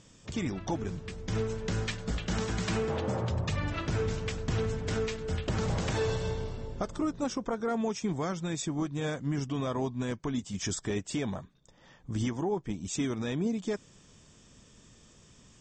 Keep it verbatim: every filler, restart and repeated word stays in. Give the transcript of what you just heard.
Кирилл Кобрин. Откроет нашу программу очень важная сегодня международная политическая тема. В Европе и Северной Америке